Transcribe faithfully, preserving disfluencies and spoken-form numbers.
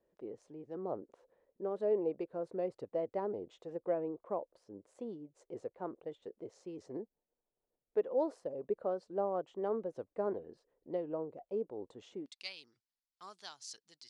obviously the month, not only because most of their damage to the growing crops and seeds is accomplished at this season, but also because large numbers of gunners, no longer able to shoot game, are thus at the